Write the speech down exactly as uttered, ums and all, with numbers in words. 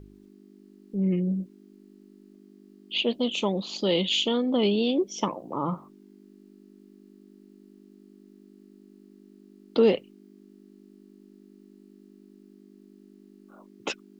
嗯，是那种随身的音响吗？对，